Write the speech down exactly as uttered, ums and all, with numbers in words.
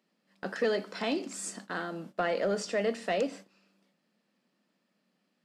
Acrylic Paints um, by Illustrated Faith.